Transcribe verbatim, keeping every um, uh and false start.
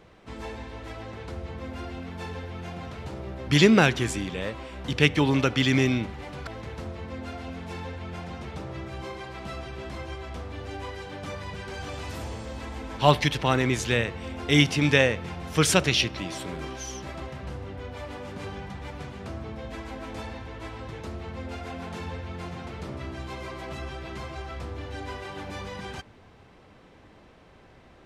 Bilim Merkezi ile İpek Yolu'nda bilimin Halk Kütüphanemizle eğitimde fırsat eşitliği sunuyoruz.